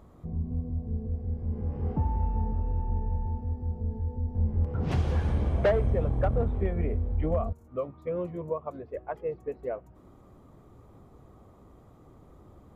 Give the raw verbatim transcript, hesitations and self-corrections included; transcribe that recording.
tey c'est le quatorze février, tu vois, donc c'est un jour boo xam ne c'est assez spécial.